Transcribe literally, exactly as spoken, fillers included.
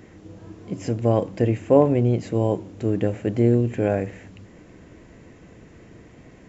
It's about thirty-four minutes' walk to Daffodil Drive.